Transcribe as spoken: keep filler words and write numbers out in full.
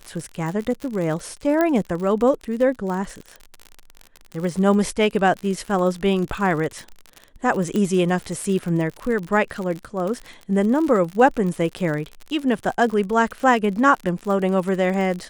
was gathered at the rail, staring at the rowboat through their glasses. There was no mistake about these fellows being pirates. That was easy enough to see from their queer bright-colored clothes and the number of weapons they carried, even if the ugly black flag had not been floating over their heads.